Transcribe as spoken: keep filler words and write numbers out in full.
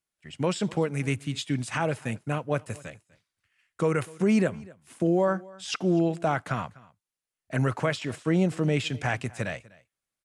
Most importantly, they teach students how to think, not what to think. Go to freedom for school dot com and request your free information packet today.